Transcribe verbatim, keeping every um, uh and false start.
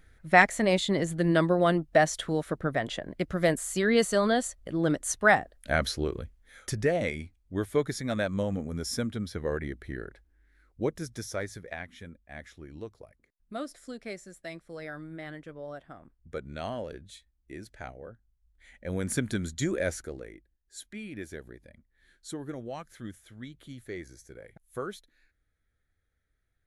Vaccination is the number one best tool for prevention. It prevents serious illness, it limits spread. Absolutely. Today, we're focusing on that moment when the symptoms have already appeared. What does decisive action actually look like? Most flu cases, thankfully, are manageable at home. But knowledge is power. And when symptoms do escalate, speed is everything. So we're going to walk through three key phases today. First,